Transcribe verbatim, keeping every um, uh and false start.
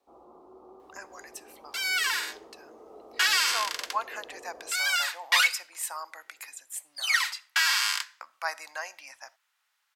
I want it to flow. And, um, so, one hundredth episode, I don't want it to be somber because it's not. By the ninetieth episode,